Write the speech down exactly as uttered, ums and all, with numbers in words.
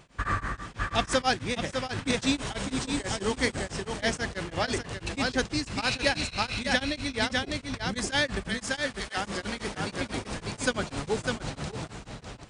अब सवाल ये है, सवाल ये चीन अगली चीज रोके कैसे रोके? ऐसा करने वाले छत्तीस हाथ क्या जाने के लिए जाने के लिए मिसाइल मिसाइल काम करने के लिए समझना वो समझना